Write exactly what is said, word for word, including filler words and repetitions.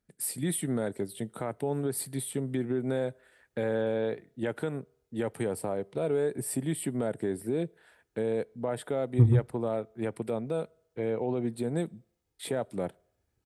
Silisyum merkezi. Çünkü karbon ve silisyum birbirine e, yakın yapıya sahipler ve silisyum merkezli e, başka Hı bir hı. yapılar yapıdan da e, olabileceğini şey yaptılar.